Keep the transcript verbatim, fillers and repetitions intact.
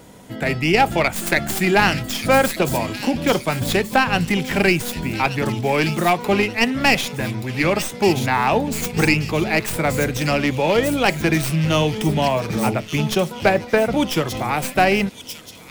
The idea for a sexy lunch. First of all, cook your pancetta until crispy. Add your boiled broccoli and mash them with your spoon. Now, sprinkle extra virgin olive oil like there is no tomorrow. Add a pinch of pepper, put your pasta in